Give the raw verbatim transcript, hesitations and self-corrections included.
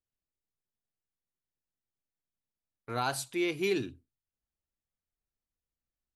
राष्ट्रीय हिल।